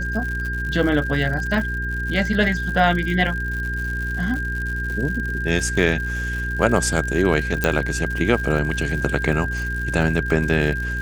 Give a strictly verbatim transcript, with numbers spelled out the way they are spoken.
esto, yo me lo podía gastar. Y así lo disfrutaba mi dinero. Ajá. Es que, bueno, o sea, te digo, hay gente a la que se aplica, pero hay mucha gente a la que no. Y también depende